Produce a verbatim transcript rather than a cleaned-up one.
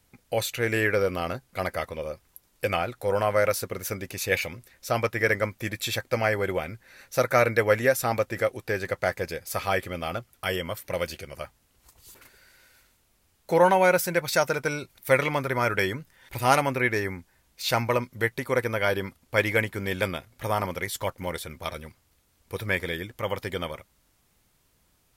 ഓസ്ട്രേലിയയുടേതെന്നാണ് കണക്കാക്കുന്നത്. എന്നാൽ corona virus പ്രതിസന്ധിക്ക് ശേഷം സാമ്പത്തിക രംഗം തിരിച്ചു ശക്തമായി വരുവാൻ സർക്കാരിന്റെ വലിയ സാമ്പത്തിക ഉത്തേജക പാക്കേജ് സഹായിക്കുമെന്നാണ് ഐ എം എഫ് പ്രവചിക്കുന്നത്. കൊറോണ വൈറസിന്റെ പശ്ചാത്തലത്തിൽ ഫെഡറൽ മന്ത്രിമാരുടെയും പ്രധാനമന്ത്രിയുടെയും ശമ്പളം വെട്ടിക്കുറയ്ക്കുന്ന കാര്യം പരിഗണിക്കുന്നില്ലെന്ന് പ്രധാനമന്ത്രി സ്കോട്ട് മോറിസൺ പറഞ്ഞു. പൊതുമേഖലയിൽ പ്രവർത്തിക്കുന്നവർ